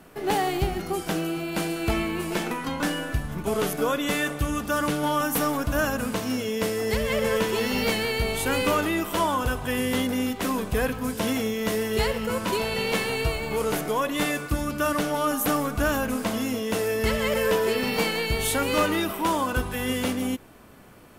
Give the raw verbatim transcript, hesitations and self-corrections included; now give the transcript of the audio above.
برزگاری تو دروازه و درکی شنگالی خالقینی تو کرکوکی برزگاری تو دروازه و درکی شنگالی خالقینی